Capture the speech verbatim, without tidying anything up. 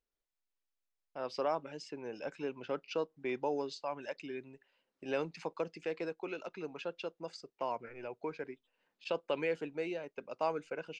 انا بصراحه بحس ان الاكل المشطشط بيبوظ طعم الاكل، لان لو انت فكرتي فيها كده كل الاكل المشطشط نفس الطعم. يعني لو كشري شطه مية في المية هتبقى طعم الفراخ